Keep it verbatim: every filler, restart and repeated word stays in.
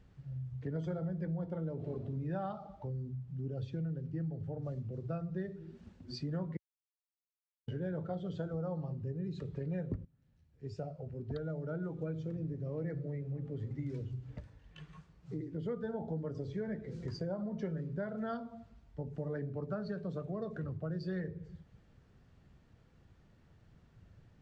que no solamente muestran la oportunidad con duración en el tiempo en forma importante, sino que en la mayoría de los casos se ha logrado mantener y sostener esa oportunidad laboral, lo cual son indicadores muy, muy positivos. Eh, nosotros tenemos conversaciones que, que se dan mucho en la interna por, por la importancia de estos acuerdos, que nos parece